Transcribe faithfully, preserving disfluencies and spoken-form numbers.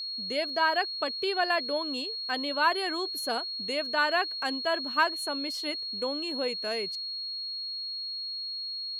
देवदारक पट्टीवला डोङी अनिवार्य रूपसँ देवदारक अन्तर्भाग सम्मिश्रित डोङी होइत अछि।